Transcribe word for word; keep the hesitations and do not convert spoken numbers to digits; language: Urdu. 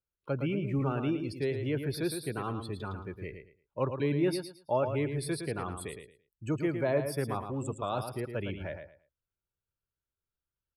قدیم یونانی اسے ہیفیسس کے نام سے جانتے تھے اور پلینیس اور ہیفیسس کے نام سے، جو کہ وید سے ماخوذ و پاس کے قریب ہے۔